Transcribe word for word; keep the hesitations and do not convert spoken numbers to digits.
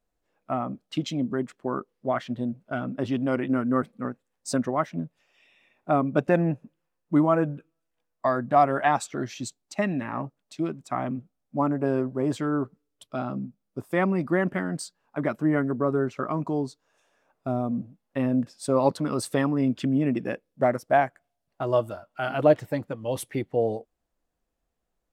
um, teaching in Bridgeport, Washington, um, as you'd noted, you know, North, North Central Washington. Um, but then we wanted our daughter, Aster, she's ten now, two at the time, wanted to raise her um, with family, grandparents. I've got three younger brothers, her uncles. Um, and so ultimately it was family and community that brought us back. I love that. I'd like to think that most people